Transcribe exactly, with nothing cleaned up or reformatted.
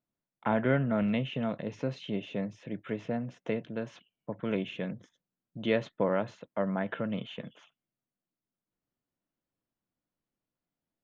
Other non-national associations represent stateless populations, diasporas, or micronations.